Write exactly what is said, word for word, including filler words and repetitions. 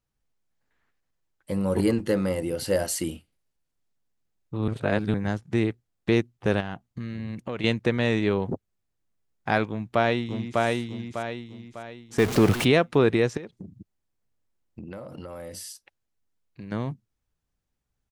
En Oriente Medio, o sea, sí. Uf, las lunas de Petra. Mm, Oriente Medio. ¿Algún Un país? Un país. Un país. ¿De país. Turquía podría ser? No, no es. No.